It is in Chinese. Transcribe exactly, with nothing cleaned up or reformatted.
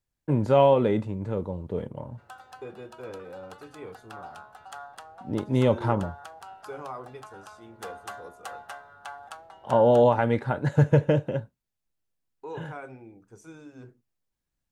你知道雷霆特工队吗？对对对，呃，最近有出来。你你有看吗？最后还会变成新的复仇者。哦，我我还没看。我有看，可是